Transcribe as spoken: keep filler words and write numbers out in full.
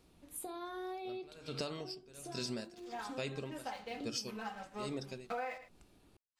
L'amplada total no supera els tres metres. Espai prou per sota. Hi ha mercaderia.